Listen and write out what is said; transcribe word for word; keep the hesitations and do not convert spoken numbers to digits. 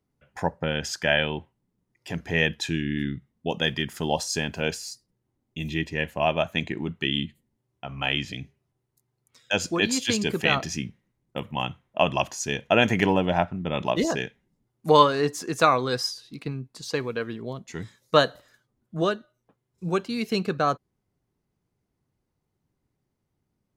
proper scale compared to what they did for Los Santos in G T A five, I think it would be amazing. As, it's just a about... fantasy of mine. I would love to see it. I don't think it'll ever happen, but I'd love yeah. to see it. Well, it's it's our list. You can just say whatever you want. True. But what what do you think about